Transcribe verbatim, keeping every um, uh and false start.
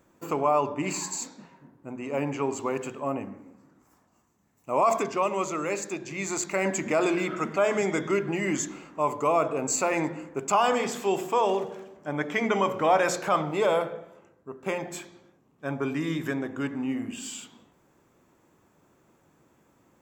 the wild beasts, and the angels waited on him. Now after John was arrested, Jesus came to Galilee proclaiming the good news of God and saying, "The time is fulfilled and the kingdom of God has come near. Repent and believe in the good news."